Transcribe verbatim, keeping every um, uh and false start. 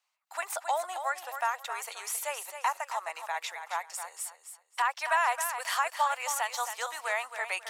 Quince only works with factories that use safe and ethical manufacturing practices. Pack your bags with high-quality essentials you'll be wearing for vacation.